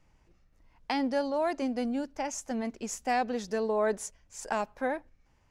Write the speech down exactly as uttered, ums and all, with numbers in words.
And the Lord in the New Testament established the Lord's Supper